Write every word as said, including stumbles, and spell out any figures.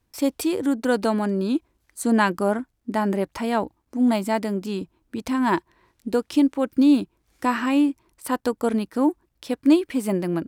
सेथि रुद्रदमननि जुनागढ़ दानरेब्थायाव बुंनाय जादों दि बिथाङा दक्षिणपथनि गाहाय सातकर्णीखौ खेबनै फेजेनदोंमोन।